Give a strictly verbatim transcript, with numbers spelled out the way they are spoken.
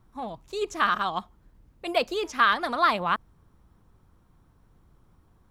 โหขี้ฉาเหรอเป็นเด็กขี้ฉาตั้งแต่เมื่อไหร่วะ